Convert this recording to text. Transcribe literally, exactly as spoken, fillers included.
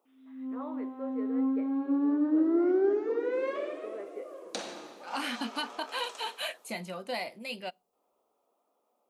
然后我每次都觉得剪球就是特累，很多的剪球。啊，剪球对那个。